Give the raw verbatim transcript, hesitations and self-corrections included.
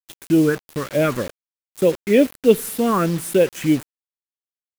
do it forever. So if the Son sets you